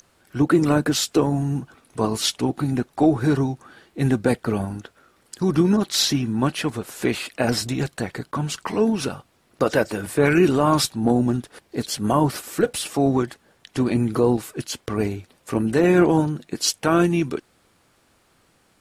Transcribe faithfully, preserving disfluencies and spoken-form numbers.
looking like a stone while stalking the Koheru in the background, who do not see much of a fish as the attacker comes closer. But at the very last moment its mouth flips forward to engulf its prey. From there on its tiny but